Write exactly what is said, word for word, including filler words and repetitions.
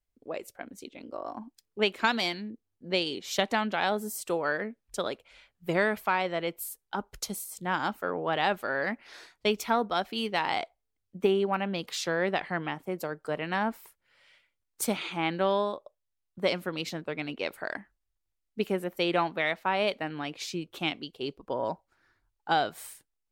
white supremacy jingle. They come in, they shut down Giles' store to like verify that it's up to snuff or whatever. They tell Buffy that they want to make sure that her methods are good enough to handle the information that they're going to give her. Because if they don't verify it, then like she can't be capable of